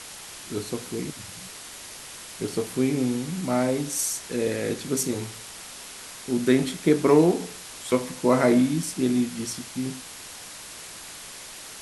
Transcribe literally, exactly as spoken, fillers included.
Eu só fui. Eu só fui em um, mas, é, tipo assim, o dente quebrou, só ficou a raiz e ele disse que